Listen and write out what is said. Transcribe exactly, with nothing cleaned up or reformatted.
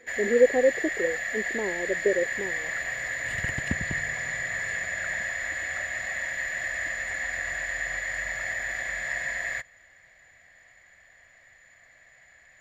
Then he recovered quickly and smiled a bitter smile.